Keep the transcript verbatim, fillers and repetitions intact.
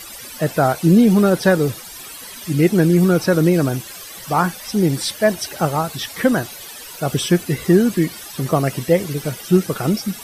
at der i ni hundrede-tallet, i midten af ni hundrede-tallet mener man, var sådan en spansk-arabisk købmand, der besøgte Hedeby, som godt nok i dag ligger syd for grænsen,